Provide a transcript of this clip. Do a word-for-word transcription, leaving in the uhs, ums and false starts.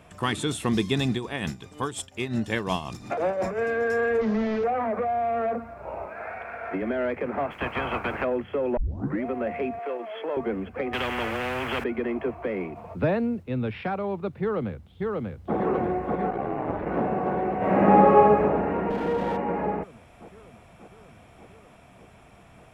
Crisis from beginning to end, first in Tehran. The American hostages have been held so long, even the hate-filled slogans painted on the walls are beginning to fade. Then, in the shadow of the pyramids, pyramids, pyramids, pyramids.